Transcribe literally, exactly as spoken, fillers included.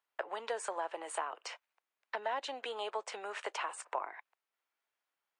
Windows eleven is out. Imagine being able to move the taskbar.